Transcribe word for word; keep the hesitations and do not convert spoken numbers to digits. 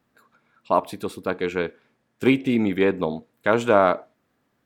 Chlapci to sú také, že tri týmy v jednom. Každá